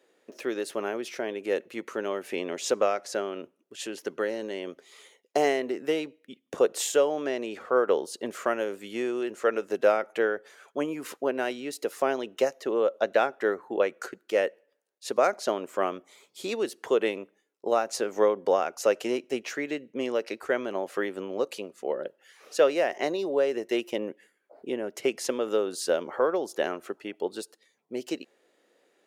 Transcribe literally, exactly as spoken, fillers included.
through this when I was trying to get buprenorphine or Suboxone, which was the brand name, and they put so many hurdles in front of you, in front of the doctor. When you, when I used to finally get to a, a doctor who I could get Suboxone from, he was putting lots of roadblocks. Like they, they treated me like a criminal for even looking for it. So yeah, any way that they can, you know, take some of those um, hurdles down for people, just make it